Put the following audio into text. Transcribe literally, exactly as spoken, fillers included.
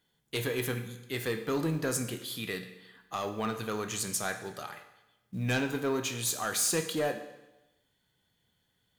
If a, if a, if a building doesn't get heated, uh, one of the villagers inside will die. None of the villagers are sick yet.